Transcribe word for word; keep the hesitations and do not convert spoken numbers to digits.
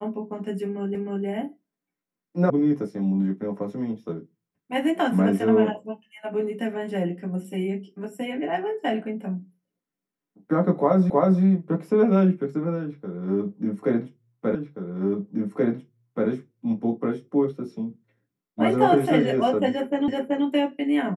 por conta de uma mulher. Não, bonita, assim, muda de opinião facilmente, sabe? Mas então, se Mas você eu. namorasse uma menina bonita evangélica, você ia, você ia virar evangélico, então. Pior que eu quase, quase. Pior que isso é verdade, pior que isso é verdade, cara. Eu, eu ficaria, dis- parece, cara. Eu, eu ficaria, dis- parece, um pouco predisposto, assim. Ou Mas eu não então, ou acreditaria seja, nisso, ou sabe? seja, você não, você não tem opinião.